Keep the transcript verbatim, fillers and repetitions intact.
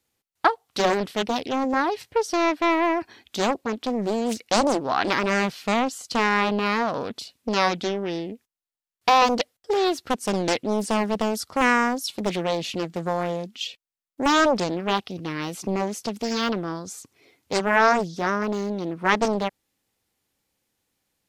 Oh, don't forget your life preserver. Don't want to lose anyone on our first time out, now do we? And please put some mittens over those claws for the duration of the voyage. Langdon recognized most of the animals. They were all yawning and rubbing their